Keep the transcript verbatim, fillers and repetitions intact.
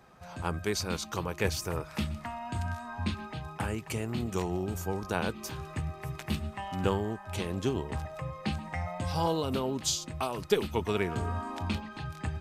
amb peces com aquesta. I can go for that. No can do. Hall and Oates, el teu cocodril.